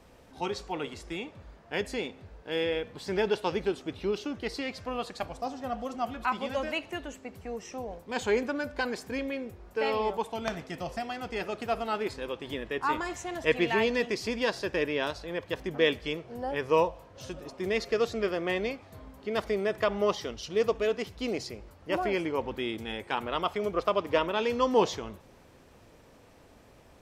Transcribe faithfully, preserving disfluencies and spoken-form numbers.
χωρίς υπολογιστή, έτσι, ε, συνδέοντας το δίκτυο του σπιτιού σου και εσύ έχεις πρόσβαση εξ αποστάσεως για να μπορείς να βλέπεις τι γίνεται. Από το δίκτυο του σπιτιού σου. Μέσω ίντερνετ κάνει streaming, όπως το λένε. Και το θέμα είναι ότι εδώ, κοίτα εδώ να δεις εδώ τι γίνεται, έτσι. Άμα έχεις ένα σκυλάκι. Επειδή είναι της ίδιας εταιρείας, είναι και αυτή Belkin, ναι. Εδώ, την έχεις και εδώ συνδεδεμένη. Και είναι αυτή η Netcam Motion. Σου λέει εδώ πέρα ότι έχει κίνηση. Για φύγε λίγο από την ε, κάμερα. Άμα φύγουμε μπροστά από την κάμερα, λέει no motion.